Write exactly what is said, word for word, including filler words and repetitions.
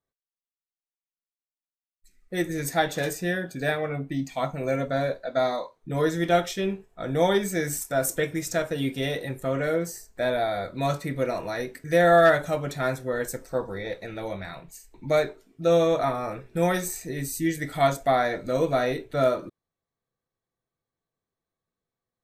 Hey, this is High Chess here. Today I want to be talking a little bit about noise reduction. Uh, noise is that spickly stuff that you get in photos that uh, most people don't like. There are a couple times where it's appropriate in low amounts. But the uh, noise is usually caused by low light. The